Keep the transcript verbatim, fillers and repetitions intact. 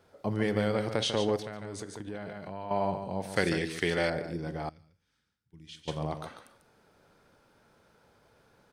Ami még nagyon nagy hatással volt rám, ezek ugye a, a Feriékféle illegál bulis vonalak.